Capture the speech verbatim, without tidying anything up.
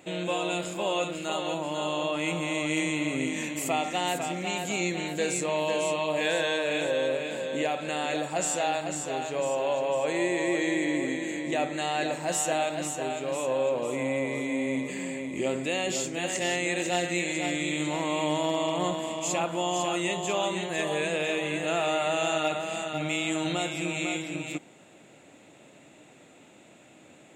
بال خود نمایی فقط میگیم به ظاهر یبن الحسن کجایی یبن الحسن کجایی یا دشم خیر قدیما شبای جمعه حیرت می اومدیم